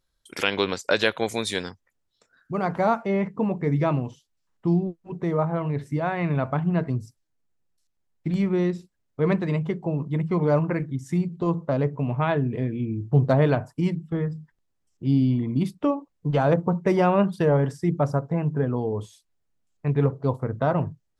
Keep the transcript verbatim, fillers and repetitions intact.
Rangos más. Allá, ¿cómo funciona? Bueno, acá es como que, digamos, tú te vas a la universidad, en la página te inscribes, obviamente tienes que, co- tienes que colocar un requisitos tales como ajá, el, el puntaje de las IFES y listo. Ya después te llaman a ver si pasaste entre los, entre los que ofertaron.